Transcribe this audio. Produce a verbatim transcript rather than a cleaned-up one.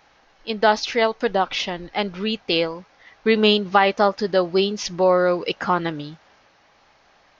Industrial production and retail remain vital to the Waynesboro economy.